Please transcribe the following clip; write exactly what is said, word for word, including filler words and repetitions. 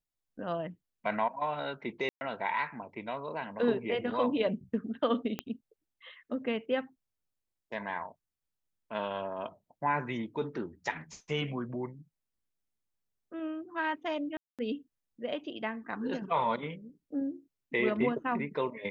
Rồi. Và nó thì tên nó là gà ác mà, thì nó rõ ràng nó ừ, không hiền, tên nó không, không hiền, đúng rồi. Ok, tiếp. Xem nào. Ờ, hoa gì quân tử chẳng chê mùi bùn? Ừ, hoa sen cái gì? Dễ chị đang cắm được. Rồi. Ừ. Thế, vừa thế mua xong. Thế câu này